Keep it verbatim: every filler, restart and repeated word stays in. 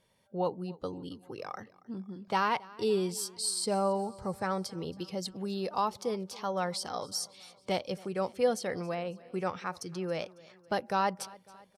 what we believe we are. Mm-hmm. That is so profound to me, because we often tell ourselves that if we don't feel a certain way, we don't have to do it. But God t-